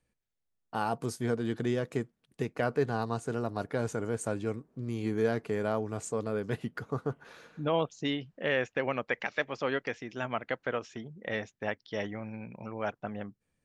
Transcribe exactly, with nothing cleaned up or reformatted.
Ah, pues fíjate, yo creía que Tecate nada más era la marca de cerveza. Yo ni idea que era una zona de México. No, sí, este, bueno, Tecate, pues obvio que sí es la marca, pero sí, este, aquí hay un, un lugar también